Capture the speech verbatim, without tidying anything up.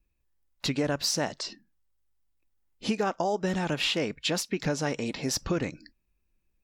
To get upset. He got all bent out of shape just because I ate his pudding.